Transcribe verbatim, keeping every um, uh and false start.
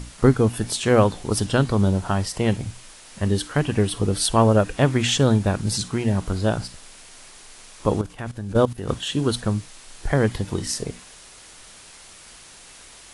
Burgo Fitzgerald was a gentleman of high standing, and his creditors would have swallowed up every shilling that Missus Greenow possessed. But with Captain Bellfield she was comparatively safe.